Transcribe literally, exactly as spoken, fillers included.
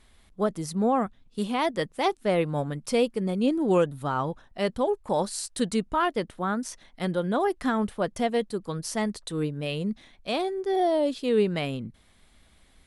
What is more, he had at that very moment taken an inward vow at all costs to depart at once and on no account whatever to consent to remain, and uh, he remained.